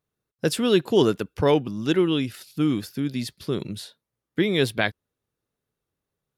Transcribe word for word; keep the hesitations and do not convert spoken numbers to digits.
That's really cool that the probe literally flew through these plumes, bringing us back